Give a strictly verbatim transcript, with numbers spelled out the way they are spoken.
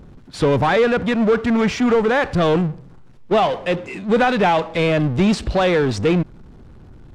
So if I end up getting worked into a shoot over that, Tone, well, without a doubt, and these players, they